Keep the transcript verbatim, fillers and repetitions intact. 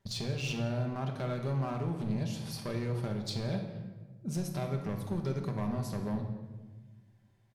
Wiecie, że marka LEGO ma również w swojej ofercie zestawy klocków dedykowane osobom